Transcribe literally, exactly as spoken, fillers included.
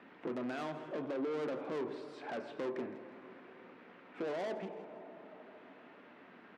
For the mouth of the Lord of hosts has spoken. For all people